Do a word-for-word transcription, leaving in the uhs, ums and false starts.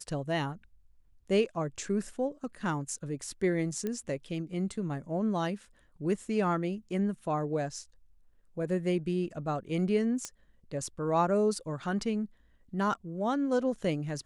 tell that. They are truthful accounts of experiences that came into my own life with the Army in the far West. Whether they be about Indians, desperados, or hunting, not one little thing has